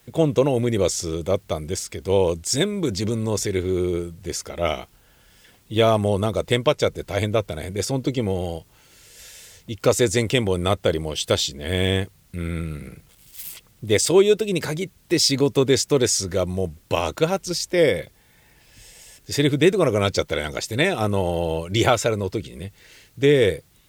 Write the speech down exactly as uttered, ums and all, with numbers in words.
コントのオムニバスだったんですけど、全部自分のセリフですから、いやもうなんかテンパっちゃって大変だったね。でその時も一過性全健忘になったりもしたしね。うんでそういう時に限って仕事でストレスがもう爆発して、セリフ出てこなくなっちゃったりなんかしてね、あのリハーサルの時にね。で